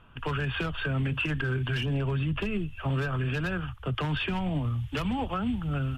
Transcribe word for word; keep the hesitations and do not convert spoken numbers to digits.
Le professeur, c'est un métier de, de générosité envers les élèves, d'attention, d'amour, hein.